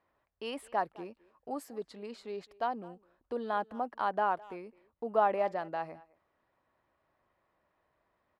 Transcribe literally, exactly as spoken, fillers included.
ਇਸ ਕਰਕੇ ਉਸ ਵਿਚਲੀ ਸ਼੍ਰੇਸ਼ਠਤਾ ਨੂੰ ਤੁਲਨਾਤਮਕ ਆਧਾਰ ਤੇ ਉਘਾੜਿਆ ਜਾਂਦਾ ਹੈ।